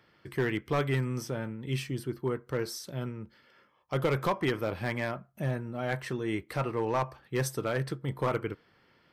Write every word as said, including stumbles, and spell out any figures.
security plugins and issues with WordPress, and I got a copy of that Hangout, and I actually cut it all up yesterday. It took me quite a bit of